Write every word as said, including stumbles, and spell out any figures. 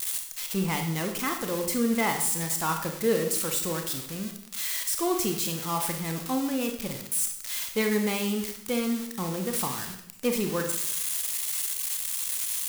He had no capital to invest in a stock of goods for storekeeping. School teaching offered him only a pittance. There remained, then, only the farm. If he were